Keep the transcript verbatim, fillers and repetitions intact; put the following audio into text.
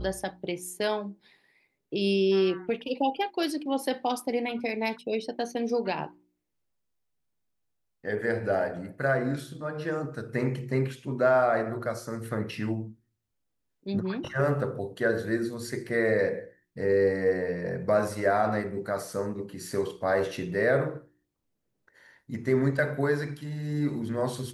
dessa pressão, e Hum. porque qualquer coisa que você posta ali na internet hoje, você está sendo julgado. É verdade. E para isso não adianta, tem que, tem que estudar a educação infantil. Não Uhum. adianta, porque às vezes você quer é, basear na educação do que seus pais te deram, e tem muita coisa que os nossos